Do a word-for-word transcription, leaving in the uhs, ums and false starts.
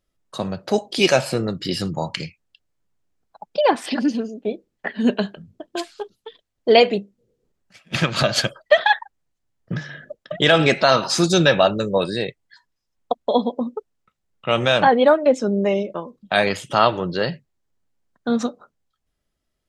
그러면 토끼가 쓰는 빗은 뭐게? 토끼가 쓰는 비? 레빗. 맞아. 이런 게 딱 수준에 맞는 거지. 그러면, 난 이런 게 좋네. 어. 알겠어. 다음 문제. 그래서